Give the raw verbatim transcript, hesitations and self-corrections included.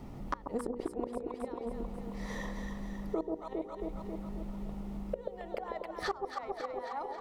อ่านหนังสือพิมพ์ไม่ได้เรื่องนั้นกลายเป็นข่าวใหญ่ไปแล้ว